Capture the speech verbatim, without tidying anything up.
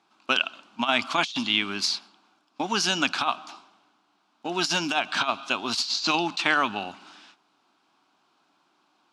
But my question to you is, what was in the cup? What was in that cup that was so terrible